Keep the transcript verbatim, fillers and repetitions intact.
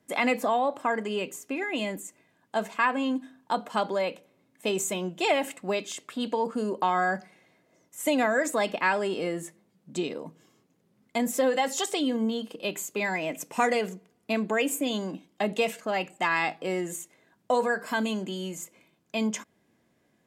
And it's all part of the experience of having a public-facing gift, which people who are singers like Allie is do. And so that's just a unique experience. Part of embracing a gift like that is overcoming these internal